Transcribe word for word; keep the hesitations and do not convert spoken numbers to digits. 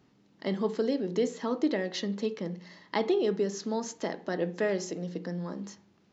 And hopefully with this healthy direction taken, I think it will be a small step but a very significant one.